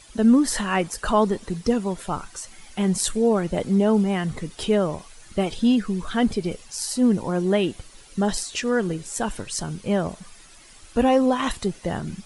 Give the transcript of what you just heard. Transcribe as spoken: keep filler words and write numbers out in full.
The Moosehides called it the devil fox, and swore that no man could kill, that he who hunted it soon or late must surely suffer some ill. But I laughed at them,